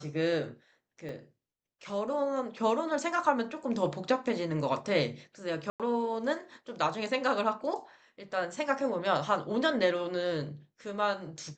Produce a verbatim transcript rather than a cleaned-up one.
지금 그 결혼 결혼을 생각하면 조금 더 복잡해지는 것 같아. 그래서 내가 결혼은 좀 나중에 생각을 하고 일단 생각해보면 한 오 년 내로는 그만둘